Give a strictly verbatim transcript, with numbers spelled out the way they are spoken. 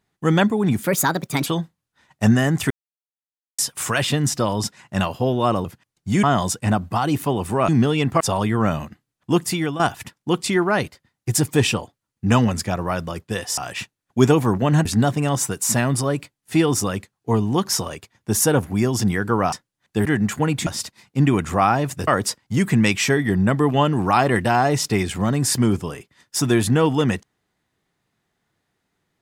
Remember when you first saw the potential? And then through fresh installs and a whole lot of you miles and a body full of rust, two million parts all your own. Look to your left. Look to your right. It's official. No one's got a ride like this. With over one hundred, there's nothing else that sounds like, feels like, or looks like the set of wheels in your garage. They're one hundred twenty-two into a drive that starts, you can make sure your number one ride or die stays running smoothly. So there's no limit